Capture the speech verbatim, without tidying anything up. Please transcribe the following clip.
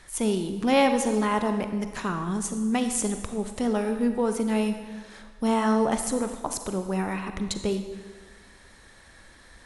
See, Blair was a lad I met in the cars, and Mason a poor fellow who was in a, well, a sort of hospital where I happened to be.